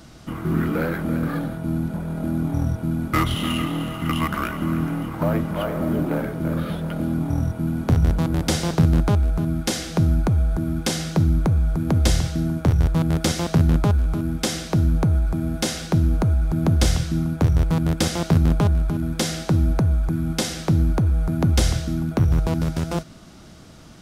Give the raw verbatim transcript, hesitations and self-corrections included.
Relax. This is a dream. Quite relaxed.